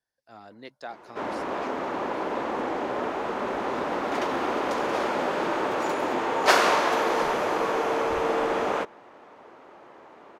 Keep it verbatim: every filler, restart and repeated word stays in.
uh, nick dot com.